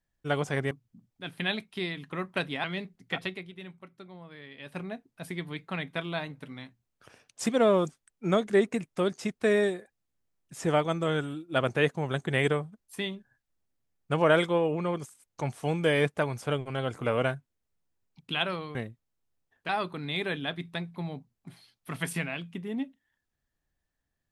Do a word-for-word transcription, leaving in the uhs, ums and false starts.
La cosa que tiene. Al final es que el color plateado, también, ¿cachai? Que aquí tienen puerto como de Ethernet, así que podéis conectarla a internet. Sí, pero ¿no creéis que el- todo el chiste se va cuando el- la pantalla es como blanco y negro? Sí, No por algo uno s- confunde esta consola con una calculadora. claro, Sí. claro, con negro, el lápiz tan como profesional que tiene.